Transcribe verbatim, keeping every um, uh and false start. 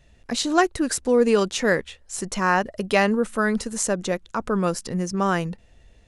"I should like to explore the old church," said Tad, again referring to the subject uppermost in his mind.